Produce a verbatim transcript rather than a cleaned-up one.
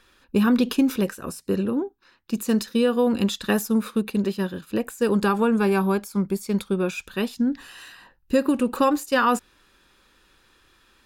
Wir haben die Kinflex-Ausbildung, die Zentrierung, Entstressung frühkindlicher Reflexe. Und da wollen wir ja heute so ein bisschen drüber sprechen. Pirko, du kommst ja aus